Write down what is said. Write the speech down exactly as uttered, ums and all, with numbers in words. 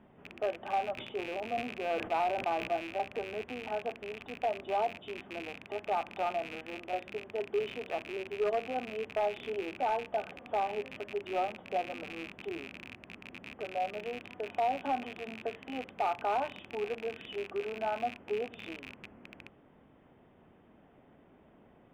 Pradhan of Shiromani Gurdwara Malbandha Committee has appealed to Punjab Chief Minister Captain Amarinder Singh that they should appeal the order made by Shri Akal Takht Sahib for the joint ceremony to commemorate the five hundred fiftieth Prakash Purab of Shri Guru Nanak Dev Ji.